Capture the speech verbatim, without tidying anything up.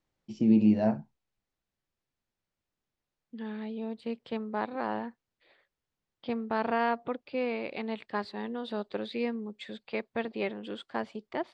Visibilidad. Ay, oye, qué embarrada. Qué embarrada porque en el caso de nosotros y de muchos que perdieron sus casitas,